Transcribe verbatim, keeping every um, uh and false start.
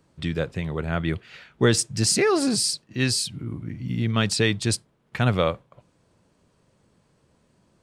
do that thing or what have you. Whereas DeSales is, is, you might say, just kind of a